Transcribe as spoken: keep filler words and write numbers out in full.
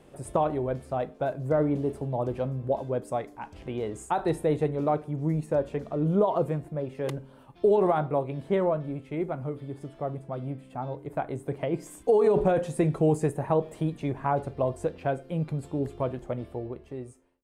to start your website, but very little knowledge on what a website actually is. At this stage, then you're likely researching a lot of information all around blogging here on YouTube, and hopefully you're subscribing to my YouTube channel if that is the case. Or you're purchasing courses to help teach you how to blog, such as Income School's Project twenty-four, which is